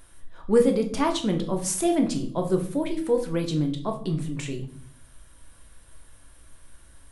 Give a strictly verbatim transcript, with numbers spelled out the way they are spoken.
with a detachment of seventy of the forty-fourth Regiment of Infantry.